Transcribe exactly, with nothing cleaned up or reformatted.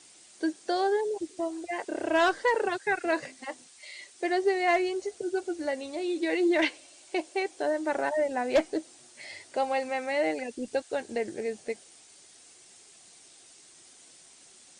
Pues toda la alfombra roja, roja, roja. Pero se veía bien chistoso, pues la niña y lloré y lloré, toda embarrada de labial. Como el meme del gatito con, del, este,